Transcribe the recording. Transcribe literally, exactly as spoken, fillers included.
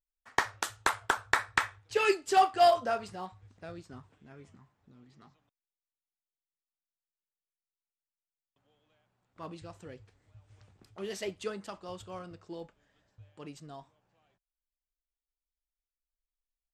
Joint top goal! No, he's not. No, he's not. No, he's not. No, he's not. Bobby's got three. I was going to say joint top goal scorer in the club, but he's not.